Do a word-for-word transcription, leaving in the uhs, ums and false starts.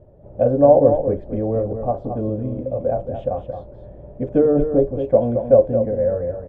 As in all earthquakes, be aware of the possibility of aftershocks. If the earthquake was strongly felt in your area,